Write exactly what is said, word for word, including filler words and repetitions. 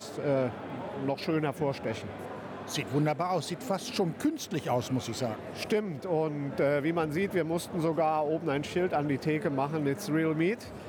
äh, noch schön hervorstechen. Sieht wunderbar aus, sieht fast schon künstlich aus, muss ich sagen. Stimmt, und äh, wie man sieht, wir mussten sogar oben ein Schild an die Theke machen, it's real meat.